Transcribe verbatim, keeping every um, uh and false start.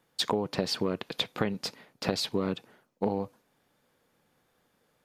score test word to print test word, or